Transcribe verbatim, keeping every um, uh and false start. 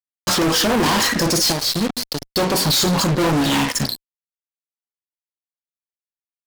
vloog zo laag dat het zelfs niet de toppen van sommige bomen raakte.